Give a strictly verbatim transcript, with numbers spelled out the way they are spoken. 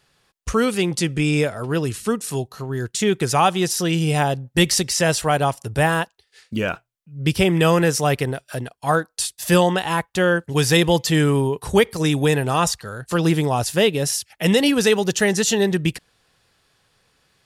proving to be a really fruitful career too, because obviously he had big success right off the bat. Yeah. Became known as like an, an art film actor, was able to quickly win an Oscar for Leaving Las Vegas. And then he was able to transition into becoming